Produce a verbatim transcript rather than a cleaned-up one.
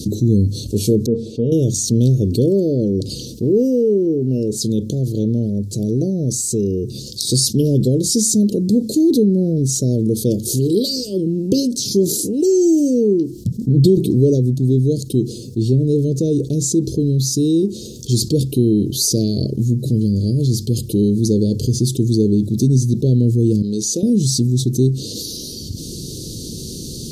Je peux faire Smeargle. Oh, mais ce n'est pas vraiment un talent, c'est... Ce Smeargle, c'est simple. Beaucoup de monde savent le faire. Fleur, bitch, flou. Donc, voilà, vous pouvez voir que j'ai un éventail assez prononcé. J'espère que ça vous conviendra. J'espère que vous avez apprécié ce que vous avez écouté. N'hésitez pas à m'envoyer un message si vous souhaitez...